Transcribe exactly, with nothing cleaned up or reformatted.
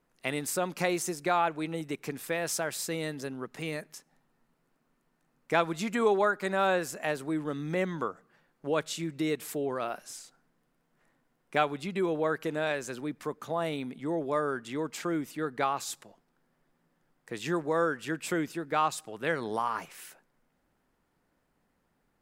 And in some cases, God, we need to confess our sins and repent. God, would you do a work in us as we remember what you did for us? God, would you do a work in us as we proclaim your words, your truth, your gospel? Because your words, your truth, your gospel, they're life.